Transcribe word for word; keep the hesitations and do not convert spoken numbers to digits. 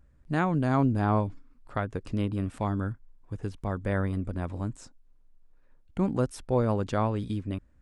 "Now, now, now," cried the Canadian farmer, with his barbarian benevolence. "Don't let's spoil a jolly evening